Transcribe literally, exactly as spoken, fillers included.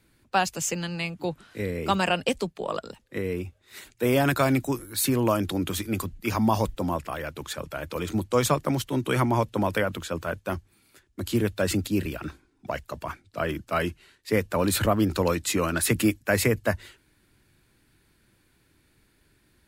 päästä sinne niin kuin kameran etupuolelle. Ei. Ei ainakaan niin kuin silloin tuntuisi niin kuin ihan mahdottomalta ajatukselta, että olisi. Mutta toisaalta musta tuntuu ihan mahdottomalta ajatukselta, että mä kirjoittaisin kirjan vaikkapa. Tai, tai se, että olisi ravintoloitsijoina. Sekin, tai se, että